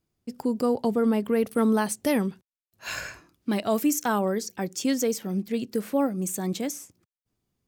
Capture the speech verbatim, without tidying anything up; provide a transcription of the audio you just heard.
We could go over my grade from last term. My office hours are Tuesdays from three to four, Miss Sanchez.